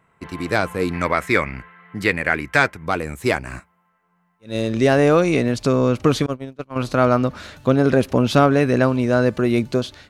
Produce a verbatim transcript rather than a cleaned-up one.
Competitividad e innovación. Generalitat Valenciana. En el día de hoy, en estos próximos minutos, vamos a estar hablando con el responsable de la unidad de proyectos